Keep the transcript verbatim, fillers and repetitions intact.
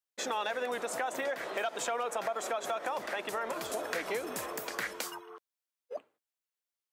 On everything we've discussed here, hit up the show notes on butterscotch dot com. Thank you very much. Thank you.